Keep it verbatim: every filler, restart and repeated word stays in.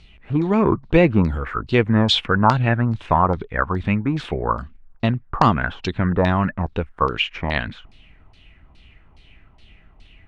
He wrote begging her forgiveness for not having thought of everything before, and promised to come down at the first chance.